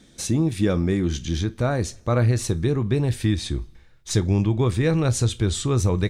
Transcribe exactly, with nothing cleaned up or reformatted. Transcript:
sim via meios digitais, para receber o benefício. Segundo o governo, essas pessoas, ao